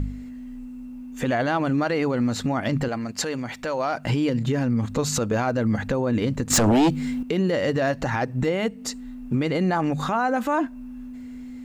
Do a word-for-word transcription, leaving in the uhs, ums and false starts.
في الإعلام المرئي والمسموع أنت لما تسوي محتوى هي الجهة المختصة بهذا المحتوى اللي أنت تسويه، إلا إذا تحديت من إنها مخالفة